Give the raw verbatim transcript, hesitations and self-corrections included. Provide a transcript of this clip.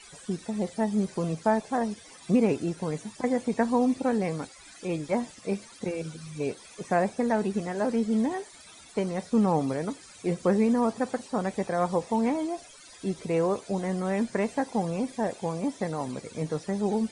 Payasitas, esa es mi funifa, ¿sabes? Mire, y con esas payasitas hubo un problema. Ellas, este, eh, sabes que la original, la original tenía su nombre, ¿no? Y después vino otra persona que trabajó con ella y creó una nueva empresa con esa, con ese nombre. Entonces hubo un